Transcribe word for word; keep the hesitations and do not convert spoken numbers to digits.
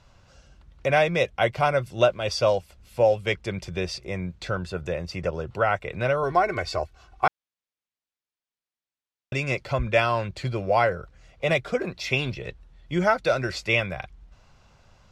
And I admit, I kind of let myself fall victim to this in terms of the N C double A bracket. And then I reminded myself, I'm letting it come down to the wire. And I couldn't change it. You have to understand that.